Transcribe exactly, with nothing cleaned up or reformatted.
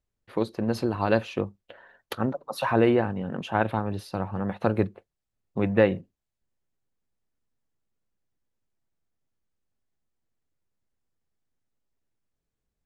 في وسط الناس اللي حواليا في الشغل. عندك نصيحة ليا؟ يعني انا مش عارف اعمل إيه الصراحة، انا محتار جدا ومتضايق.